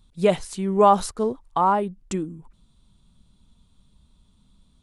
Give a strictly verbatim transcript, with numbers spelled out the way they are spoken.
Yes, you rascal, I do.